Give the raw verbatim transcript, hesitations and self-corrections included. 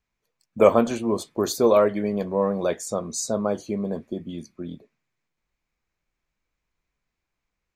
The hunters were still arguing and roaring like some semi-human amphibious breed.